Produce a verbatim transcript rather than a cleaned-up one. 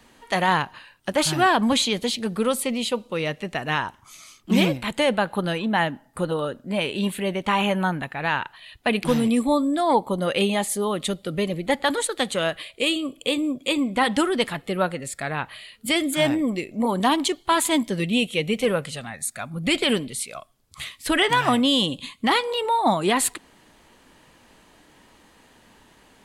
たら、私は、もし私がグロッセリーショップをやってたら、ね、ね、例えばこの今、このね、インフレで大変なんだから、やっぱりこの日本のこの円安をちょっとベネフィット、だってあの人たちは円、円、円、ドルで買ってるわけですから、全然もう何十パーセントの利益が出てるわけじゃないですか。もう出てるんですよ。それなのに、何にも安く